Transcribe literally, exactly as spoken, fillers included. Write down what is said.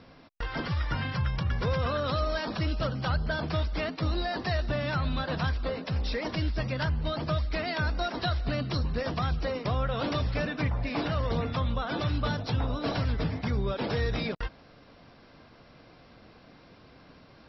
ও একদিন তোর দাদা তোকে তুলে দেবে আমার হাতে, সেদিন থেকে রাখবো তোকে আদর যত্নে দুধে ভাতে। বড় লোকের বিটি লো লম্বা লম্বা চুল, ইউ আর ভেরি